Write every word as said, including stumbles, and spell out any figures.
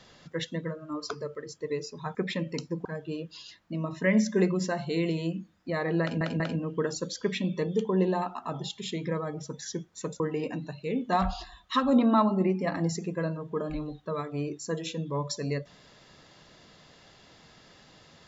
ಪ್ರಶ್ನೆಗಳನ್ನು ನಾವು ಸಿದ್ಧಪಡಿಸ್ತೇವೆ. So subscription ತೆಗೆದುಕೊಳ್ಳಿ. ನಿಮ್ಮ ಫ್ರೆಂಡ್ಸ್ಗಳಿಗೂ ಸಹ ಹೇಳಿ, ಯಾರೆಲ್ಲ ಇನ್ನ ಇನ್ನ ಇನ್ನೂ ಕೂಡ ಸಬ್ಸ್ಕ್ರಿಪ್ಷನ್ ತೆಗೆದುಕೊಳ್ಳಿಲ್ಲ ಆದಷ್ಟು ಶೀಘ್ರವಾಗಿ ಸಬ್ಸ್ಕ್ರಿಪ್ ಸಬ್ಸ್ಕೊಳ್ಳಿ ಅಂತ ಹೇಳ್ತಾ, ಹಾಗೂ ನಿಮ್ಮ ಒಂದು ರೀತಿಯ ಅನಿಸಿಕೆಗಳನ್ನು ಕೂಡ ನೀವು ಮುಕ್ತವಾಗಿ ಸಜೆಷನ್ ಬಾಕ್ಸ್ ಅಲ್ಲಿ